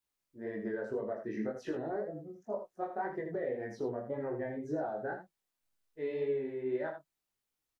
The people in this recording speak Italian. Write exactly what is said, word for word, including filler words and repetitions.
de, della sua partecipazione, fatta anche bene, insomma, ben organizzata, e